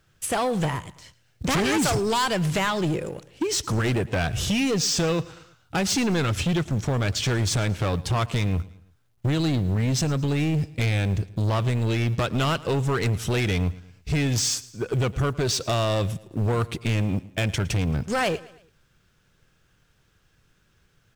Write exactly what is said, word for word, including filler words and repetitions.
sell that. That Jerry's, has a lot of value. He's great at that. He is so, I've seen him in a few different formats, Jerry Seinfeld, talking really reasonably and lovingly, but not overinflating his, the purpose of work in entertainment. Right.